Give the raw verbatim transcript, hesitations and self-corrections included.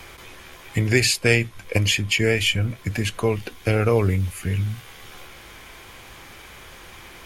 In this state and situation it is called a rolling film.